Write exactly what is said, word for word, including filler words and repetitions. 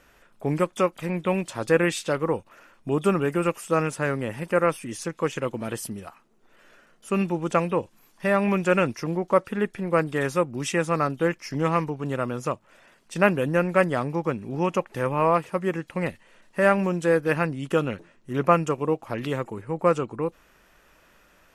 공격적 행동 자제를 시작으로 모든 외교적 수단을 사용해 해결할 수 있을 것이라고 말했습니다. 순 부부장도 해양 문제는 중국과 필리핀 관계에서 무시해서는 안 될 중요한 부분이라면서 지난 몇 년간 양국은 우호적 대화와 협의를 통해 해양 문제에 대한 이견을 일반적으로 관리하고 효과적으로